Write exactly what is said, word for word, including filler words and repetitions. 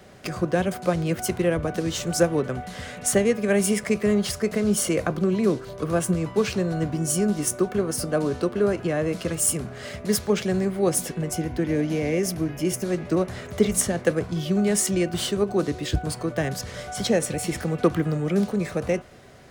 ударов по нефтеперерабатывающим заводам. Совет Евразийской экономической комиссии обнулил ввозные пошлины на бензин, дизтопливо, судовое топливо и авиакеросин. Беспошлинный ввоз на территорию ЕАЭС будет действовать до тридцатого июня следующего года, пишет Moscow Times. Сейчас российскому топливному рынку не хватает